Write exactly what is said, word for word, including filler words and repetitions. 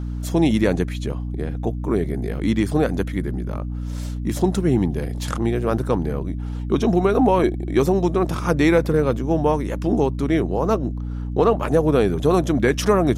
손이 일이 안 잡히죠. 예, 거꾸로 얘기했네요. 일이 손에 안 잡히게 됩니다. 이 손톱의 힘인데 참 이게 좀 안타깝네요. 요즘 보면은 뭐 여성분들은 다 네일 아트를 해가지고 막 예쁜 것들이 워낙 워낙 많이 하고 다니죠. 저는 좀 내추럴한 게